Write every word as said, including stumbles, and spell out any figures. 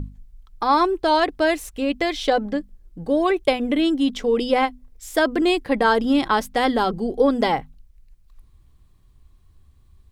आमतौर पर स्केटर शब्द गोलटेंडरें गी छोड़ियै सभनें खढारियें आस्तै लागू होंदा ऐ।